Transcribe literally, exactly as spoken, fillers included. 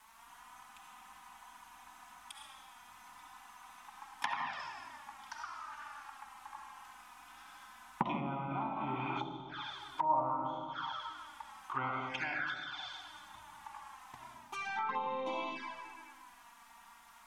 Graphic Cat.